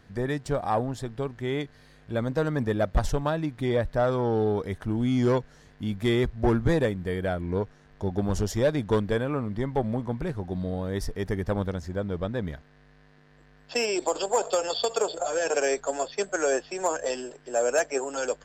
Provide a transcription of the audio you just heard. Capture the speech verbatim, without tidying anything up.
derecho a un sector que lamentablemente la pasó mal y que ha estado excluido, y que es volver a integrarlo co- como sociedad y contenerlo en un tiempo muy complejo como es este que estamos transitando de pandemia. Sí, por supuesto. Nosotros, a ver, eh, como siempre lo decimos, el, la verdad que es uno de los